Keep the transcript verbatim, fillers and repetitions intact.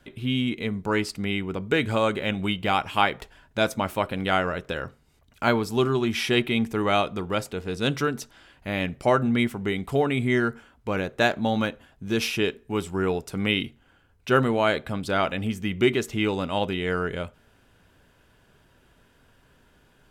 He embraced me with a big hug and we got hyped. That's my fucking guy right there. I was literally shaking throughout the rest of his entrance, and pardon me for being corny here, but at that moment, this shit was real to me. Jeremy Wyatt comes out and he's the biggest heel in all the area.